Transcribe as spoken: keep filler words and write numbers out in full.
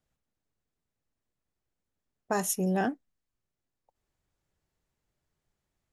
Fácil, ¿ah?